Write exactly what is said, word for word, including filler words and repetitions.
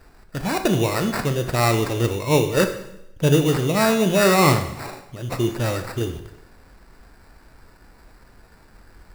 It happened once, when the child was a little older, that it was lying in her arms when she fell asleep.